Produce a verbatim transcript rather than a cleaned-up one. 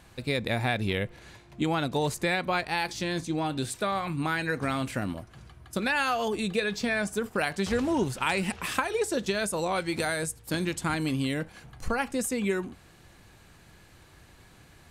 like I had here. You want to go standby actions. You want to do stomp, minor, ground tremor. So now you get a chance to practice your moves. I highly suggest a lot of you guys spend your time in here practicing your